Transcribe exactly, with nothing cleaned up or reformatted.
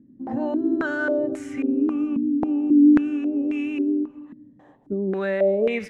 could see the waves